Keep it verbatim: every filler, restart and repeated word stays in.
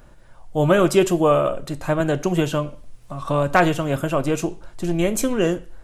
我没有接触过这台湾的中学生啊，和大学生也很少接触，就是年轻人